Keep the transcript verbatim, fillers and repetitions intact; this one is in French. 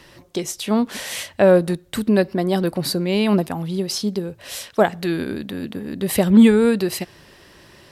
question euh, de toute notre manière de consommer. On avait envie aussi de, voilà, de, de, de, de faire mieux, de faire...